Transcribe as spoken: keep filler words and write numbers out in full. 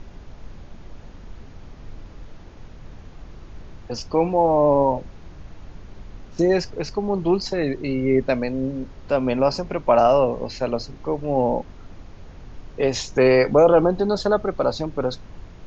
Es como, sí, es, es como un dulce y también, también lo hacen preparado, o sea, lo hacen como, este, bueno, realmente no sé la preparación, pero es